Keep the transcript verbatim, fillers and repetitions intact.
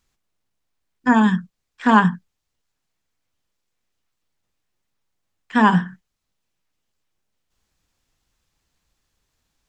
ค่ะค่ะค่ะ